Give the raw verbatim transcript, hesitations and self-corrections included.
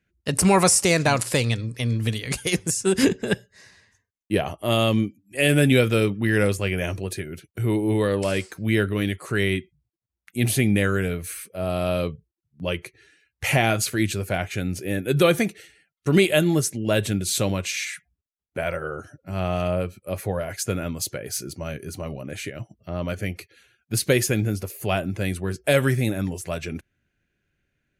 It's more of a standout thing in, in video games. Yeah. Um, and then you have the weirdos like an Amplitude who, who are like, we are going to create interesting narrative, uh, like paths for each of the factions. And though I think for me, Endless Legend is so much better uh, a four X than Endless Space is my is my one issue. Um, I think the space thing tends to flatten things, whereas everything in Endless Legend